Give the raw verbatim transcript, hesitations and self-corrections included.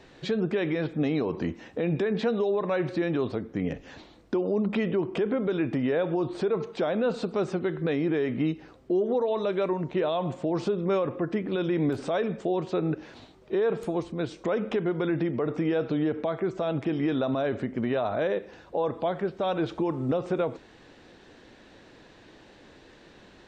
के अगेंस्ट नहीं होती, इंटेंशंस ओवरनाइट चेंज हो सकती हैं। तो उनकी जो कैपेबिलिटी है वो सिर्फ चाइना स्पेसिफिक नहीं रहेगी, ओवरऑल अगर उनकी आर्म्ड फोर्सेस में और particularly missile force and air force में स्ट्राइक कैपेबिलिटी बढ़ती है तो ये पाकिस्तान के लिए लम्हा फिक्रिया है और पाकिस्तान इसको न सिर्फ